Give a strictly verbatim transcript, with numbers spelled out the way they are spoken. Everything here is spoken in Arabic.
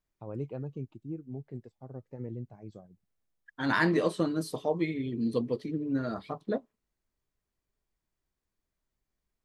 حواليك اماكن كتير ممكن تتحرك تعمل اللي انت عايزه عادي. انا عندي اصلا ناس صحابي مظبطين حفله